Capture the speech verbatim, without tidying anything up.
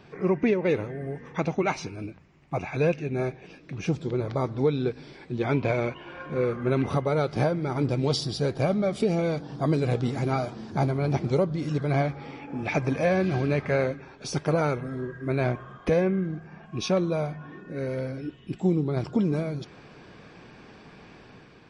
أوروبية وغيرها، وحتى أقول أحسن أنا بعض الحالات، لأن كما شفتوا من بعض الدول اللي عندها من مخابرات هامة، عندها مؤسسات هامة فيها أعمال إرهابية. احنا احنا نحمد ربي اللي منها لحد الآن هناك استقرار منها تام، إن شاء الله نكونوا منها كلنا